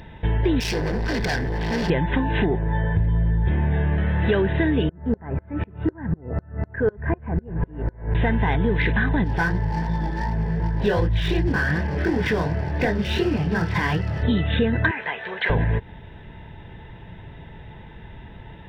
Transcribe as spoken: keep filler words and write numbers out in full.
历史文化等资源丰富，有森林一百三十七万亩，可开采面积三百六十八万方，有铅麻、杜仲等天然药材一千二百多种。